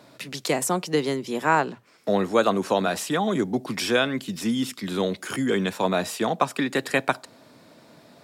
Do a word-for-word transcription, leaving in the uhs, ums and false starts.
publications qui deviennent virales. On le voit dans nos formations. Il y a beaucoup de jeunes qui disent qu'ils ont cru à une information parce qu'elle était très partagée.